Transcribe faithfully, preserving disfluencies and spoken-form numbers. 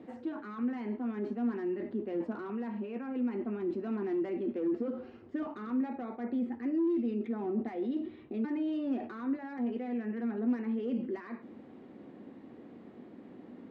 First Amla ఎంత మంచిదో మనందరికీ తెలుసు, ఆమ్లా హెయిర్ ఆయిల్ ఎంత మంచిదో మనందరికీ తెలుసు. సో ఆమ్లా ప్రాపర్టీస్ అన్నీ దీంట్లో ఉంటాయి. కానీ ఆమ్లా హెయిర్ ఆయిల్ ఉండడం వల్ల మన హెయిర్ బ్లాక్